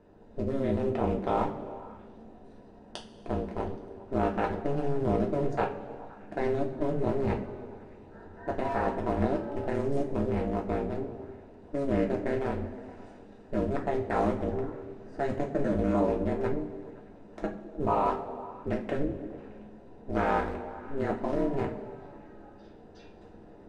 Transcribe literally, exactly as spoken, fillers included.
Jadi memang contoh contoh và cái nguồn nước uống sạch, cái nước uống mỗi ngày, có thể tạo cho hồ nước chúng ta uống nước mỗi ngày hoặc là quý vị có thể làm dùng cái tay chậu thì xoay các cái đường luồn cho nắm thịt bò, đá trứng và giao phối nha.